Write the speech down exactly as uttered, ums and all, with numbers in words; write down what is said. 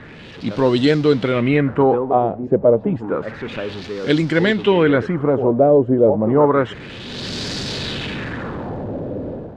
y proveyendo entrenamiento a separatistas. El incremento de la cifra de soldados y las maniobras